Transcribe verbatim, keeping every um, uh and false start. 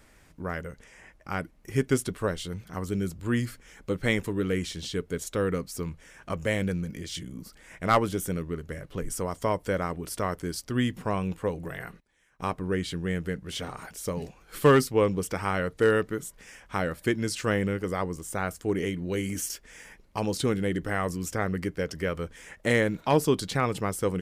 writer. I hit this depression. I was in this brief but painful relationship that stirred up some abandonment issues. And I was just in a really bad place. So I thought that I would start this three-pronged program, Operation Reinvent Rashad. So first one was to hire a therapist, hire a fitness trainer, because I was a size forty-eight waist, almost two hundred eighty pounds. It was time to get that together. And also to challenge myself in